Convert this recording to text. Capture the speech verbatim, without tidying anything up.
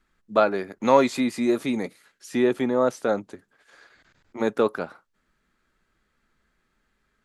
Vale, no, y sí, sí define, sí define bastante. Me toca.